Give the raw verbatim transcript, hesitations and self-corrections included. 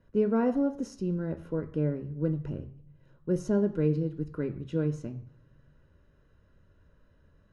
The arrival of the steamer at Fort Garry, Winnipeg, was celebrated with great rejoicing.